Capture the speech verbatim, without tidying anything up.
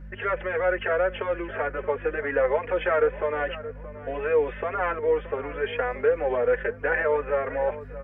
یک راست محور کرد چالوس حد فاصله بیلقان تا شهرستانک، موضع استان البرز تا روز شنبه مورخ ده آذر ماه